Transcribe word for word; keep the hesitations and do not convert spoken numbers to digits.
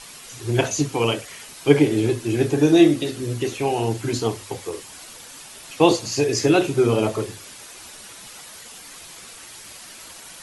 Merci pour la... Ok, je vais, je vais te donner une, une question plus simple pour toi. Je pense que celle-là, tu devrais la connaître.